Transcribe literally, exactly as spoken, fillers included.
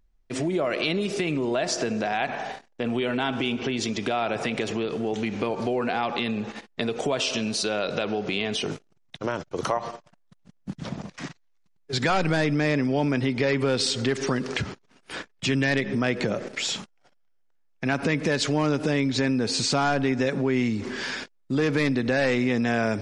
If we are anything less than that, then we are not being pleasing to God, I think, as we'll, we'll be borne out in, in the questions uh, that will be answered. Amen. Brother Carl. As God made man and woman, he gave us different genetic makeups. And I think that's one of the things in the society that we live in today. And uh,